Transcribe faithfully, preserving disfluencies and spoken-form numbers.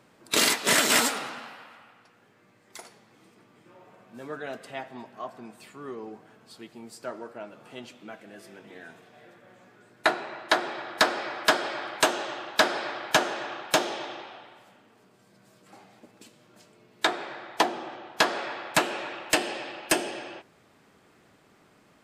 And then we're going to tap them up and through so we can start working on the pinch mechanism in here.